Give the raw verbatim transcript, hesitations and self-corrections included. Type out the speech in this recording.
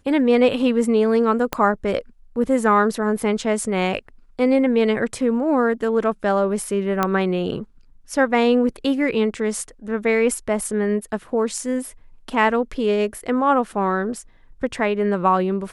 In a minute, he was kneeling on the carpet with his arms around Sanchez's neck, and in a minute or two more, the little fellow was seated on my knee, surveying with eager interest the various specimens of horses, cattle, pigs, and model farms portrayed in the volume before